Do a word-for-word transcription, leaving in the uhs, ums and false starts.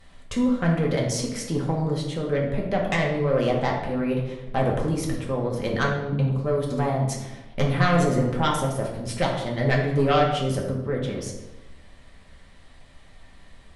two hundred sixty homeless children picked up annually at that period by the police patrols in unenclosed lands, in houses in process of construction, and under the arches of the bridges.